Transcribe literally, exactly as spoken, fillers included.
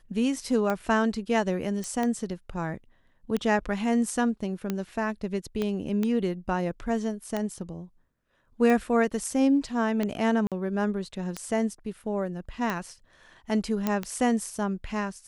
These two are found together in the sensitive part, which apprehends something from the fact of its being immuted by a present sensible. Wherefore at the same time an animal remembers to have sensed before in the past, and to have sensed some past